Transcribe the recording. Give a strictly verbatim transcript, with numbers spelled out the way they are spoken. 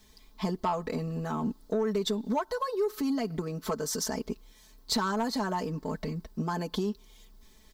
help out in um, old age home, whatever you feel like doing for the society. Chala chala important. Manaki